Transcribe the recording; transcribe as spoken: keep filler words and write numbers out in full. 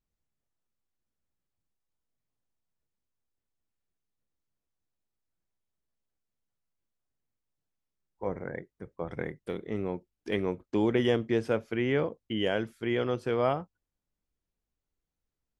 Correcto, correcto. En, oc- en octubre ya empieza frío y ya el frío no se va